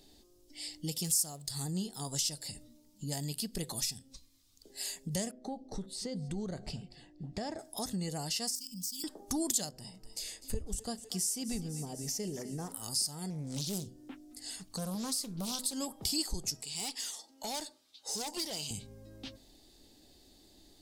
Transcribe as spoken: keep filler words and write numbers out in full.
लेकिन सावधानी आवश्यक है, यानी कि प्रिकॉशन। डर को खुद से दूर रखें। डर और निराशा से इंसान टूट जाता है, फिर उसका किसी भी बीमारी से लड़ना आसान नहीं। कोरोना से बहुत से लोग ठीक हो चुके हैं और हो भी रहे हैं।